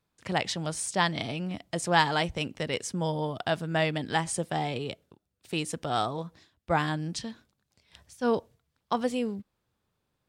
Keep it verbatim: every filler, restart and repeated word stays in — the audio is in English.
collection was stunning as well. I think that it's more of a moment, less of a feasible brand. So obviously